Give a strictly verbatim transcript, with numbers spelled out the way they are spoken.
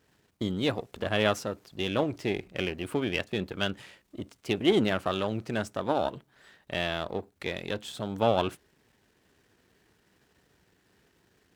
inge hopp. Det här är alltså att det är långt till, eller det får vi vet vi inte, men i teorin i alla fall långt till nästa val. Eh, och eh, jag tror som val